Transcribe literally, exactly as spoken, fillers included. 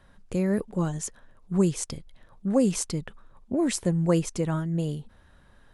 There it was, wasted, wasted, worse than wasted on me.